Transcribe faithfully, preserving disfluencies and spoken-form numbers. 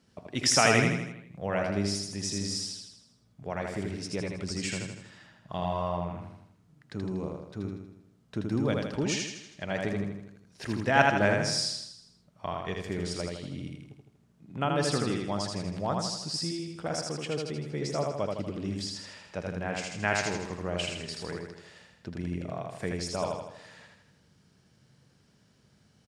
exciting, or at least this is what I feel he's getting positioned um, to uh, to to do and to push. And I think through that lens, uh, it feels like he not necessarily once again wants to see classical chess being phased out, but he believes that the nat- natural progression is for it to be uh, phased out.